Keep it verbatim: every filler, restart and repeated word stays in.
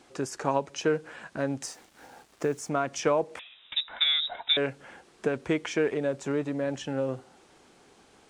the sculpture, and that's my job. The picture in a three-dimensional